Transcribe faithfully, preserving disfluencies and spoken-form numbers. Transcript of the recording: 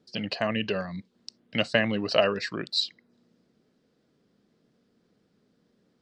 in County Durham, in a family with Irish roots.